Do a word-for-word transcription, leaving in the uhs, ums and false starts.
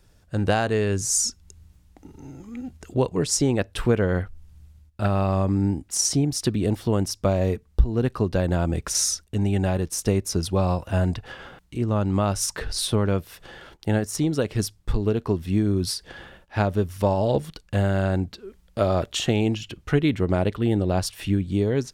And that is what we're seeing at Twitter um, seems to be influenced by political dynamics in the United States as well. And Elon Musk sort of, you know, it seems like his political views have evolved and uh, changed pretty dramatically in the last few years.